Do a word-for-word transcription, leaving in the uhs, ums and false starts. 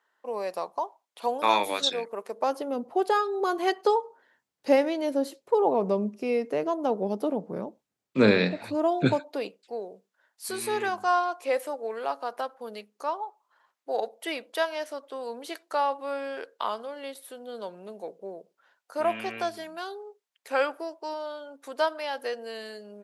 프로에다가 아 정산수수료 맞아요. 그렇게 빠지면 포장만 해도 배민에서 십 프로가 넘게 떼간다고 하더라고요. 네. 뭐 그런 것도 있고 음. 수수료가 계속 올라가다 보니까 뭐 업주 입장에서도 음식값을 안 올릴 수는 없는 거고 그렇게 음. 따지면 결국은 부담해야 되는